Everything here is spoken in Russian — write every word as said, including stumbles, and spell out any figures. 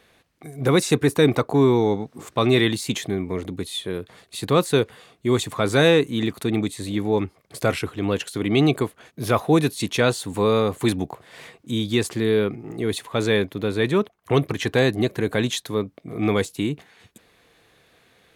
Давайте себе представим такую вполне реалистичную, может быть, э, ситуацию. Иосиф Хаззая или кто-нибудь из его старших или младших современников заходит сейчас в Facebook. И если Иосиф Хаззая туда зайдет, он прочитает некоторое количество новостей.